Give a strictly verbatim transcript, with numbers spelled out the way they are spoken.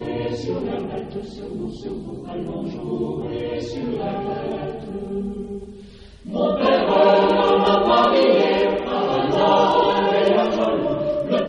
Et sur la tête, sur vous, sur vous, allons jouer sur la tête. Mon père m'a marié à un homme et un jaloux.